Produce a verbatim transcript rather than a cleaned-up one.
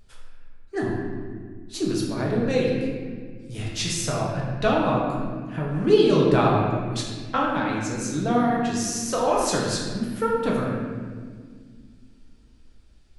No, she was wide awake, yet she saw a dog, a real dog, with eyes as large as saucers in front of her.